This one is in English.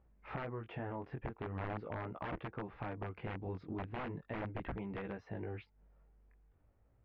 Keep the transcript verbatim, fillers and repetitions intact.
Fiber channel typically runs on optical fiber cables within and between data centers.